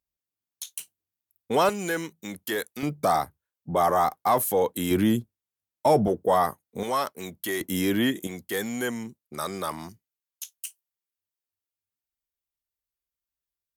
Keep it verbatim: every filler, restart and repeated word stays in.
Nwanne m nke nta gbara afọ iri, ọ bụkwa nwa nke iri nke nne m na nna m.